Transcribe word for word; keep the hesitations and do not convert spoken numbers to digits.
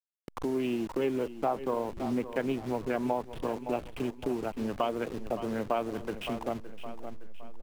cui quello è stato il meccanismo che ha mosso la scrittura. Mio padre è stato mio padre per cinquanta